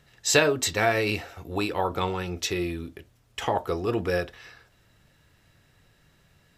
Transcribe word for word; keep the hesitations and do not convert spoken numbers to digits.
So today we are going to talk a little bit